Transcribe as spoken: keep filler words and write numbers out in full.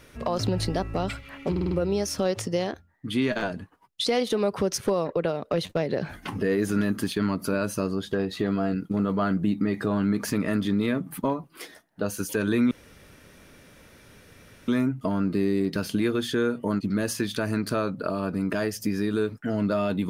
aus Mönchengladbach. Und bei mir ist heute der Jihad. Stell dich doch mal kurz vor, oder euch beide. Der Esel nennt sich immer zuerst, also stelle ich hier meinen wunderbaren Beatmaker und Mixing Engineer vor. Das ist der Ling. Und die, das Lyrische und die Message dahinter, äh, den Geist, die Seele und äh, die